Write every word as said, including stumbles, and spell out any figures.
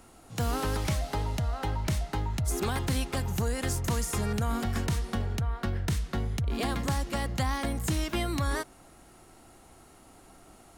Смотри, как вырос твой сынок. Я благодарен тебе, мама.